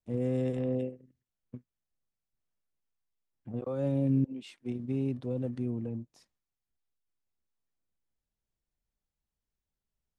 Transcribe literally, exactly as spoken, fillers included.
إيه، حيوان مش بيبيض ولا بيولد.